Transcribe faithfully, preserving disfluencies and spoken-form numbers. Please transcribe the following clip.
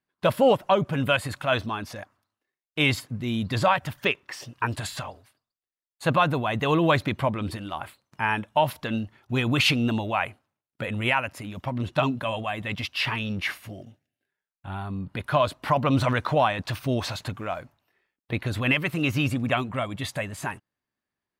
The fourth open versus closed mindset is the desire to fix and to solve. So by the way, there will always be problems in life, and often we're wishing them away. But in reality, your problems don't go away, they just change form. Um, because problems are required to force us to grow. Because when everything is easy, we don't grow, we just stay the same.